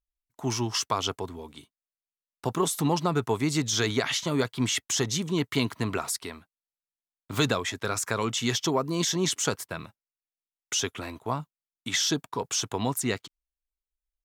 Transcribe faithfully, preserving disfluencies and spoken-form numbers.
kurzu szparze podłogi. Po prostu można by powiedzieć, że jaśniał jakimś przedziwnie pięknym blaskiem. Wydał się teraz Karol ci jeszcze ładniejszy niż przedtem. Przyklękła i szybko przy pomocy jakiejś